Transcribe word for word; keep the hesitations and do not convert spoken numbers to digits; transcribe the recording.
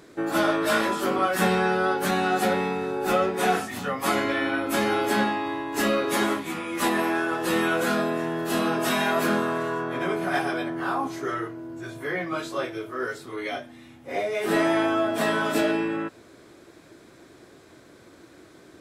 It's very much like the verse where we got hey down, down, down.